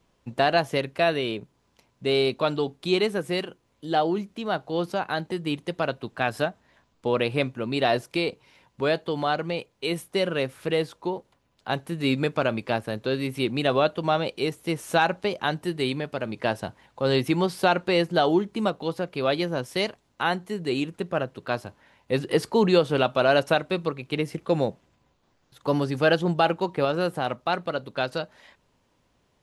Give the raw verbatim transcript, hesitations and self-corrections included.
comentar acerca de, de cuando quieres hacer la última cosa antes de irte para tu casa. Por ejemplo, mira, es que voy a tomarme este refresco antes de irme para mi casa. Entonces decir, mira, voy a tomarme este zarpe antes de irme para mi casa. Cuando decimos zarpe es la última cosa que vayas a hacer antes de irte para tu casa. Es, es curioso la palabra zarpe porque quiere decir como, como si fueras un barco que vas a zarpar para tu casa,